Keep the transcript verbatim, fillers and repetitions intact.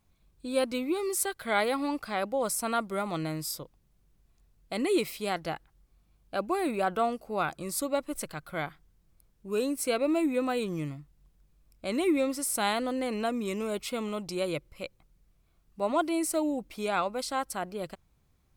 Yɛde wiem sakraeɛ ho nkaebɔ wɔ sana brɛ mo ne nso. Ɛnɛ yɛ fiada. Ɛbɔ awiadɔnko a nsuo bɛpete kakra. Wei nti ɛbɛma wiem ayɛ nwunu. Ɛnɛ wiem sesaeɛ no ne nna mmienu atwam no deɛ yɛ pɛ. Bɔ mmɔden sɛ wo pie a wobɛhyɛ atade ɛka